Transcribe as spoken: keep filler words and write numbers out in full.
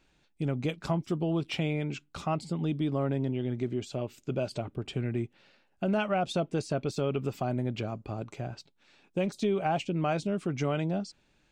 you know, get comfortable with change, constantly be learning, and you're going to give yourself the best opportunity. And that wraps up this episode of the Finding a Job podcast. Thanks to Ashton Meisner for joining us.